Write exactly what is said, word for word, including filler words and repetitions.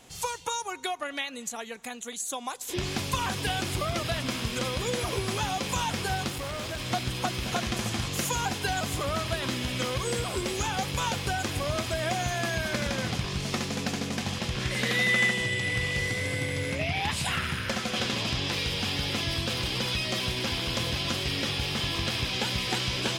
For power, government inside your country so much. For the further, no, for the further, for the further, no, for the further.